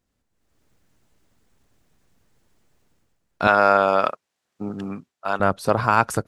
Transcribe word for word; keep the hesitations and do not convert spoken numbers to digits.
آه م- انا بصراحة عكسك